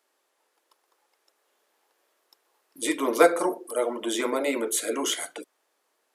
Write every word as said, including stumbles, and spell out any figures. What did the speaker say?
نزيدو نذكرو رغم دوزيام اني متسهلوش حتى